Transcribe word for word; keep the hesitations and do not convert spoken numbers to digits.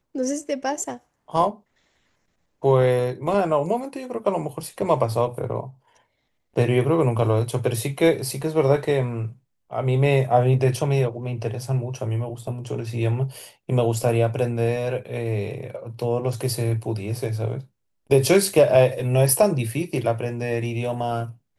No sé si te pasa. Ah, pues bueno, un momento yo creo que a lo mejor sí que me ha pasado, pero, pero yo creo que nunca lo he hecho. Pero sí que, sí que es verdad que mm, a mí me, a mí de hecho me, me interesan mucho, a mí me gustan mucho los idiomas y me gustaría aprender eh, todos los que se pudiese, ¿sabes? De hecho es que eh, no es tan difícil aprender idioma.